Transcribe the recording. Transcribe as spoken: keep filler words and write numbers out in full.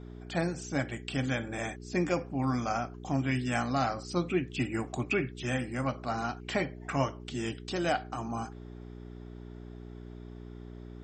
ten cent kelene Singapore la kondu yan la sozu ji yu kuzu je yobata kek to ki kele ama